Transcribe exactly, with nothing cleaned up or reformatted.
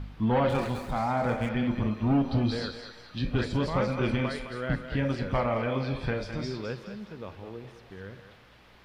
lojas no Saara vendendo produtos, de pessoas fazendo eventos pequenos e paralelos e festas.